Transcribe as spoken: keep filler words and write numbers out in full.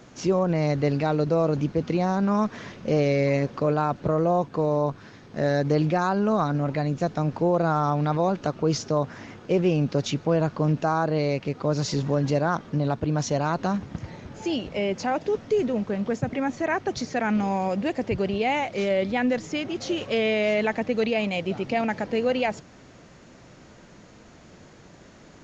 del Gallo d'Oro di Petriano e con la Proloco eh, del Gallo hanno organizzato ancora una volta questo evento. Ci puoi raccontare che cosa si svolgerà nella prima serata? Sì, eh, ciao a tutti. Dunque, in questa prima serata ci saranno due categorie, eh, gli under sedici e la categoria inediti, che è una categoria